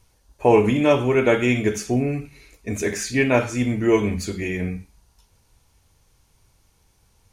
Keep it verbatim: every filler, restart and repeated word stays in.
Paul Wiener wurde dagegen gezwungen, ins Exil nach Siebenbürgen zu gehen.